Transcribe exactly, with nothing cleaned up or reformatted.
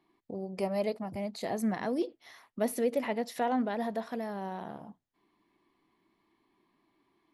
والجمارك ما كانتش أزمة أوي، بس بقية الحاجات فعلًا بقى لها داخلة